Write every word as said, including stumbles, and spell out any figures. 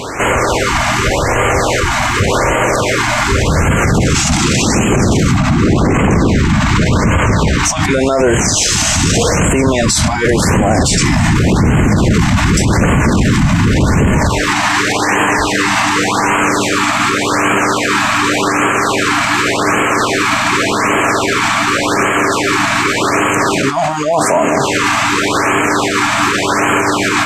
Look at another female spider from last year. Don't run off on me.